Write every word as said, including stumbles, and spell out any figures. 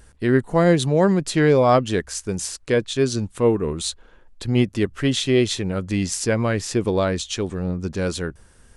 It requires more material objects than sketches and photos to meet the appreciation of these semi-civilized children of the desert.